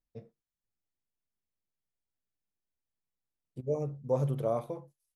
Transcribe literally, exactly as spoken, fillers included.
¿Y vos, vos a tu trabajo?